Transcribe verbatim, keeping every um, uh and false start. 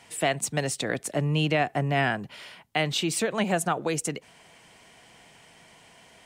Defense Minister. It's Anita Anand. And she certainly has not wasted